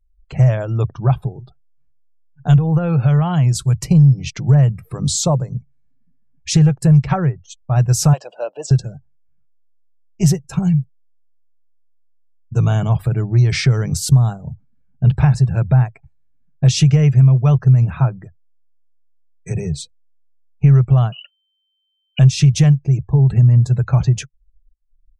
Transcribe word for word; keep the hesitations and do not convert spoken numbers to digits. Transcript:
Care looked ruffled, and although her eyes were tinged red from sobbing, she looked encouraged by the sight of her visitor. "Is it time?" The man offered a reassuring smile and patted her back as she gave him a welcoming hug. "It is," he replied, and she gently pulled him into the cottage.